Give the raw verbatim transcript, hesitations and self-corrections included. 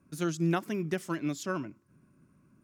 There's nothing different in the sermon.